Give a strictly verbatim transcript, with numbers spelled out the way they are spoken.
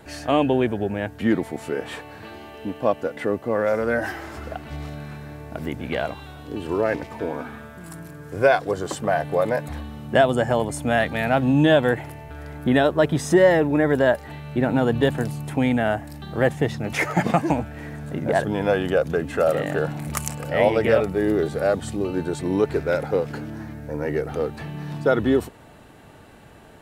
Unbelievable, man. Beautiful fish. You pop that trocar out of there. Yeah. How deep you got him? He's right in the corner. That was a smack, wasn't it? That was a hell of a smack, man. I've never, you know, like you said, whenever that, you don't know the difference between a redfish and a trout. That's when you know you got big trout yeah. up here. Yeah, all they got to do is absolutely just look at that hook and they get hooked. Is that a beautiful?